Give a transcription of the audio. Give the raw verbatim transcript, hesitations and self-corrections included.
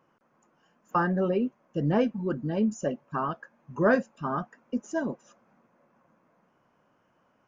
Finally, the neighborhood namesake park, Grove Park, itself.